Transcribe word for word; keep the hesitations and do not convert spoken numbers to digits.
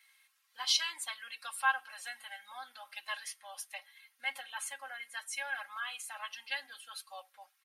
La scienza è l'unico faro presente nel mondo che dà risposte, mentre la secolarizzazione ormai sta raggiungendo il suo scopo.